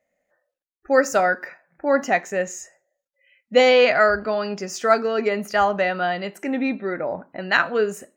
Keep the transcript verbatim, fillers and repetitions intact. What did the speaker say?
Poor Sark. Poor Texas. They are going to struggle against Alabama, and it's going to be brutal. And that was